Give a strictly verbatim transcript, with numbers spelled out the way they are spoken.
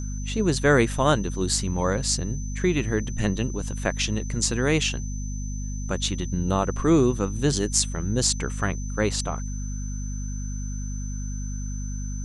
She was very fond of Lucy Morris and treated her dependent with affectionate consideration, but she did not approve of visits from Mister Frank Greystock.